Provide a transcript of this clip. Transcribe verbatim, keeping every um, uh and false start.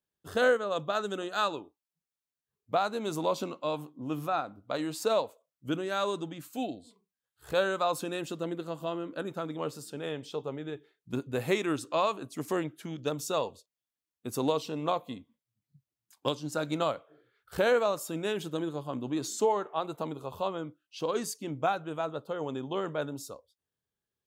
Cherev el abadim v'noyalu. Badim is a lashon of levad, by yourself. V'noyalu, there'll be fools. Cherev al suneim shel tamidei chachamim. Anytime the Gemara says suneim shel tamidei, the, the haters of, it's referring to themselves. It's a lashon naki, lashon saginar. Cherev al suneim shel tamidei chachamim. There'll be a sword on the tamidei chachamim. Shoiskim bad bevad b'Torah, when they learn by themselves.